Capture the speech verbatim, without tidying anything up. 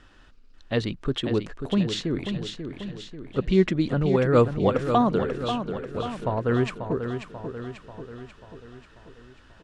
as he puts it with quaint seriousness, appear to be unaware of what a father is, what a father is worth.